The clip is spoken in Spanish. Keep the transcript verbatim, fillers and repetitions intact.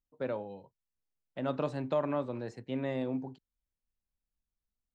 pero en otros entornos donde se tiene un poquito